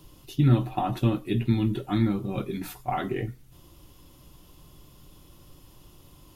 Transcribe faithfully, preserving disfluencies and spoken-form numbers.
Tinapater Edmund Angerer in Frage.